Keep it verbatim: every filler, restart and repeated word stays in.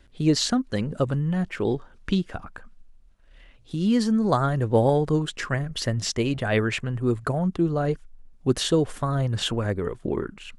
He is something of a natural peacock. He is in the line of all those tramps and stage Irishmen who have gone through life with so fine a swagger of words.